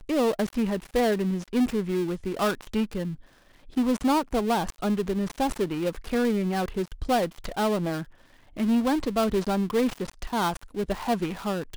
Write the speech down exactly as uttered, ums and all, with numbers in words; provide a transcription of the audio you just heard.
Ill as he had fared in his interview with the Archdeacon, he was not the less under the necessity of carrying out his pledge to Elinor, and he went about his ungracious task with a heavy heart.